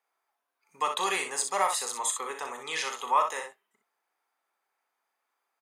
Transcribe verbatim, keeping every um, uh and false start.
Баторій не збирався з московитами ні жартувати,